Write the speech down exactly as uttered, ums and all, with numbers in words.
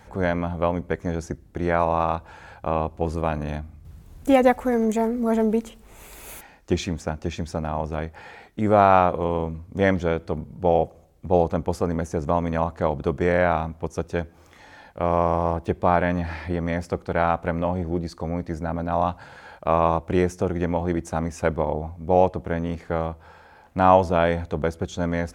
Ďakujem veľmi pekne, že si prijala uh, pozvanie. Ja ďakujem, že môžem byť. Teším sa, teším sa naozaj. Iva, uh, viem, že to bolo, bolo ten posledný mesiac veľmi neľahké obdobie a v podstate uh, tepláreň je miesto, ktorá pre mnohých ľudí z komunity znamenala uh, priestor, kde mohli byť sami sebou. Bolo to pre nich uh, naozaj to bezpečné miesto,